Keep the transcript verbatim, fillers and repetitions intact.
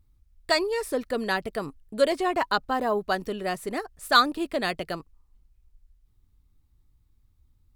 కన్యాశుల్కం నాటకం గురజాడ అప్పారావు పంతులు రాసిన సాంఘిక నాటకం.